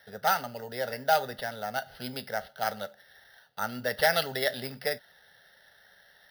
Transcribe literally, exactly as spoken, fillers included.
இதுக்கு தான் நம்மளுடைய ரெண்டாவது சேனலான ஃபில்மி கிராஃப்ட் கார்னர் அந்த சேனலுடைய லிங்கை